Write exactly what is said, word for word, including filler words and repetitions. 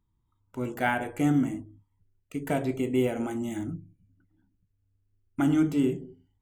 pol kare keme ki kati ki diro manyen ma nyuti